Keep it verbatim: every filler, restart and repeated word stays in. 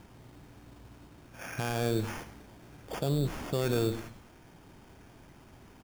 has some sort of